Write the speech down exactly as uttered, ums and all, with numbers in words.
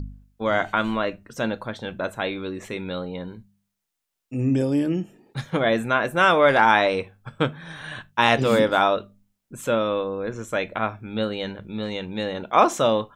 Where I'm like starting to question if that's how you really say million. Million? Right. It's not. It's not a word I I have to worry about. So it's just like ah, oh, million, million, million. Also,